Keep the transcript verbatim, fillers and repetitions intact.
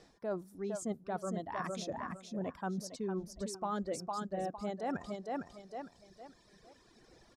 of recent of government, recent action, government action when it comes when to it comes responding to the pandemic. pandemic. pandemic. pandemic. pandemic.